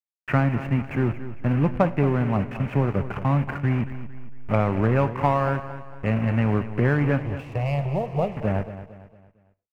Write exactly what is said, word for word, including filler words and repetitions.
trying to sneak through, and it looked like they were in like some sort of a concrete uh, rail car, and, and they were buried under sand. What was that?